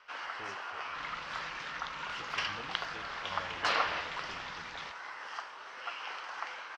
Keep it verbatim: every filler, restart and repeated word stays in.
It's administered by